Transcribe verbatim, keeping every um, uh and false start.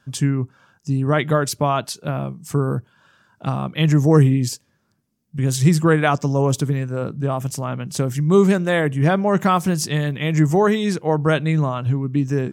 to the right guard spot uh, for um, Andrew Voorhees, because he's graded out the lowest of any of the, the offensive linemen. So if you move him there, do you have more confidence in Andrew Voorhees or Brett Neilon, who would be the